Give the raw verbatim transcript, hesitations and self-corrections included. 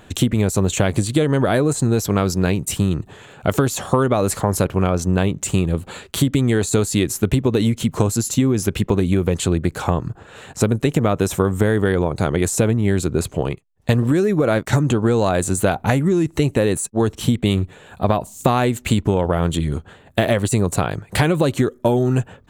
keeping us on this track. Because you got to remember, I listened to this when I was nineteen. I first heard about this concept when I was nineteen of keeping your associates. The people that you keep closest to you is the people that you eventually become. So I've been thinking about this for a very, very long time. I guess seven years at this point. And really what I've come to realize is that I really think that it's worth keeping about five people around you every single time. Kind of like your own